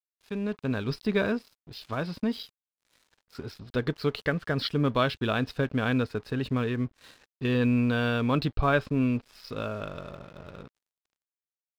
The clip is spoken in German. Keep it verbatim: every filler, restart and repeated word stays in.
findet, wenn er lustiger ist. Ich weiß es nicht. Es ist, da gibt es wirklich ganz, ganz schlimme Beispiele. Eins fällt mir ein, das erzähle ich mal eben. In äh, Monty Pythons äh,